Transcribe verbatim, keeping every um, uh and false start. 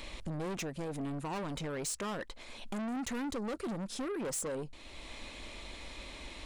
The Major gave an involuntary start, and then turned to look at him curiously.